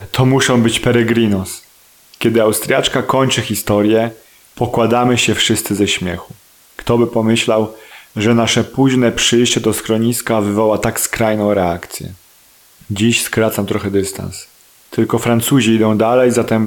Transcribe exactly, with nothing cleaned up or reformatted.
To muszą być Peregrinos. Kiedy Austriaczka kończy historię, pokładamy się wszyscy ze śmiechu. Kto by pomyślał, że nasze późne przyjście do schroniska wywoła tak skrajną reakcję. Dziś skracam trochę dystans. Tylko Francuzi idą dalej, zatem